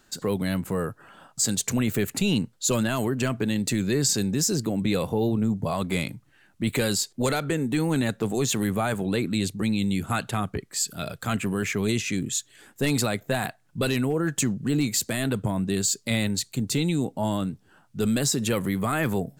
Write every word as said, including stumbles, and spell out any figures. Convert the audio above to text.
program for since twenty fifteen. So now we're jumping into this, and this is going to be a whole new ball game. Because what I've been doing at the Voice of Revival lately is bringing you hot topics, uh, controversial issues, things like that. But in order to really expand upon this and continue on the message of revival,